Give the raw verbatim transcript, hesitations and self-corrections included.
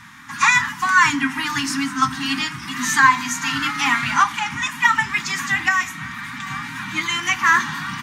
And find the release who is located inside the stadium area. Okay, please come and register, guys. อย่าลืมนะคะ